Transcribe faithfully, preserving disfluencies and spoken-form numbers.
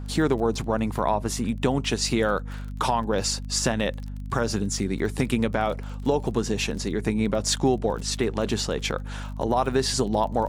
hear the words running for office, that you don't just hear Congress, Senate, presidency, that you're thinking about local positions, that you're thinking about school board, state legislature. A lot of this is a lot more